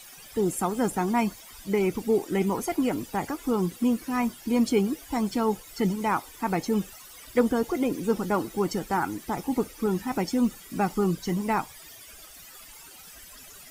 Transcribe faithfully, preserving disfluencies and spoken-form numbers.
Từ sáu giờ sáng nay, để phục vụ lấy mẫu xét nghiệm tại các phường Minh Khai, Liêm Chính, Thanh Châu, Trần Hưng Đạo, Hai Bà Trưng, đồng thời quyết định dừng hoạt động của chợ tạm tại khu vực phường Hai Bà Trưng và phường Trần Hưng Đạo.